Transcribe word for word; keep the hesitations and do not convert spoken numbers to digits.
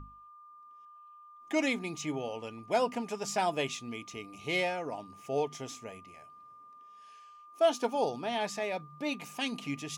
Good evening to you all, and welcome to the Salvation Meeting here on Fortress Radio. First of all, may I say a big thank you to